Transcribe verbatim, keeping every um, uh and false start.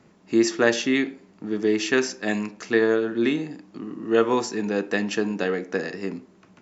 he is flashy vivacious and clearly revels in the attention directed at him